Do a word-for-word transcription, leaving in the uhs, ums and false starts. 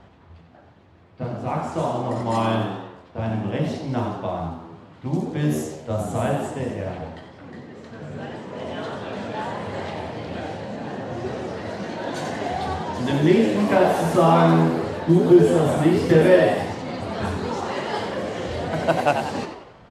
Dann sagst du auch nochmal deinem rechten Nachbarn, du bist das Salz der Erde. Und im nächsten kannst du sagen, du bist das Licht der Welt.